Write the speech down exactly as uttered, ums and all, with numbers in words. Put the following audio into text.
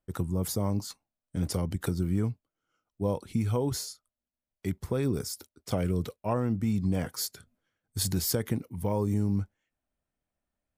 of love songs, and it's all because of you. Well, he hosts a playlist titled R and B Next. This is the second volume